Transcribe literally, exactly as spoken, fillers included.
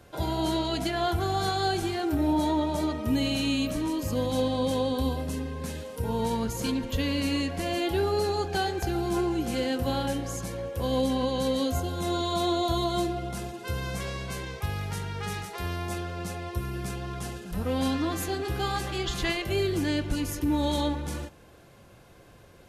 Одягає модний блузон, осінь вчителю танцює вальс озон. Гроносенкан іще вільне письмо,